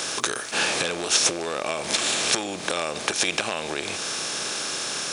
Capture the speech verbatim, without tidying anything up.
and it was for um, food um, to feed the hungry.